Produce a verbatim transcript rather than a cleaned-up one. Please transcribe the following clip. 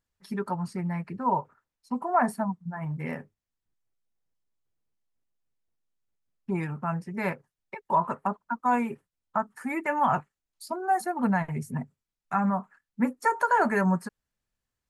着るかもしれないけど、そこまで寒くないんで、っていう感じで、結構あか、あったかい、あ、冬でもあ、そんなに寒くないですね。あの、めっちゃあったかいわけではもち